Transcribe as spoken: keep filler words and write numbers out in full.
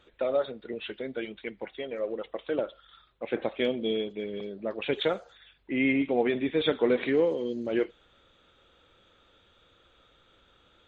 afectadas entre un setenta y un cien por ciento en algunas parcelas, afectación de, de la cosecha. Y como bien dices, el colegio en mayor